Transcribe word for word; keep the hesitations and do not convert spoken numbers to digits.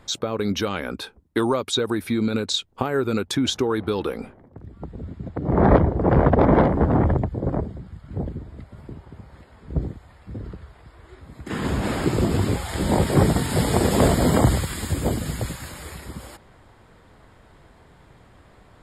spouting giant, erupts every few minutes, higher than a two-story building.